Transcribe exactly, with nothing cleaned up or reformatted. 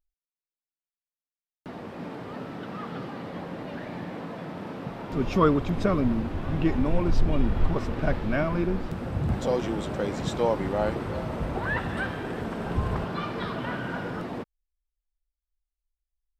So Troy, what you telling me? You getting all this money because of pack annihilators? I told you it was a crazy story, right?